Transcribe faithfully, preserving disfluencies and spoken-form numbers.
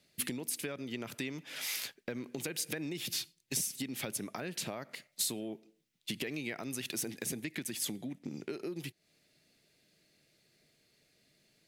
genutzt werden, je nachdem. Und selbst wenn nicht, ist jedenfalls im Alltag so die gängige Ansicht, es, es entwickelt sich zum Guten. Irgendwie